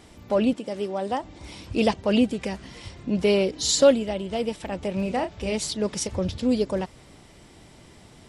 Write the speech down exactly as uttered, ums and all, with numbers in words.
políticas de igualdad y las políticas de solidaridad y de fraternidad, que es lo que se construye con la